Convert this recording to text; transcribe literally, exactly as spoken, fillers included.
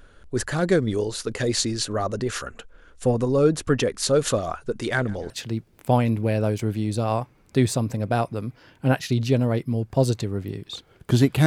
With cargo mules, the case is rather different, for the loads project so far that the animal actually find where those reviews are, do something about them, and actually generate more positive reviews. Because it can